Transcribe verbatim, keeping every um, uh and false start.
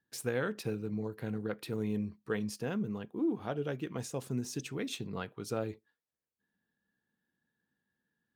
there to the more kind of reptilian brainstem and like, ooh, how did I get myself in this situation? Like, was I